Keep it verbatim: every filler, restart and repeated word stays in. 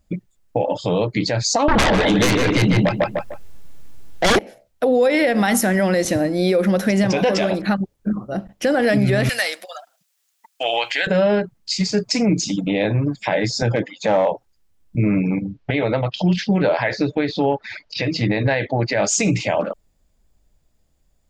我和比较烧脑的一个一个电影版。我也蛮喜欢这种类型的，你有什么推荐吗？或者说你看过最好的？真的是，你觉得是哪一部呢？我觉得其实近几年还是会比较，嗯，没有那么突出的，还是会说前几年那一部叫《信条》的。